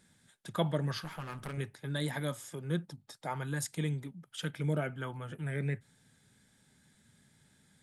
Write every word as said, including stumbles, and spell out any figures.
تكبر مشروعها من عن طريق النت، لان اي حاجه في النت بتتعمل لها سكيلينج بشكل مرعب لو مش- من غير نت.